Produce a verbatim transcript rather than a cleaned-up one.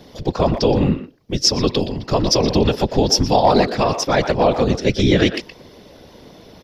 Aber Kanton mit Solothurn. Kanton Solothurn hat vor kurzem Wahlen gehabt, zweiter Wahlgang in die Regierung.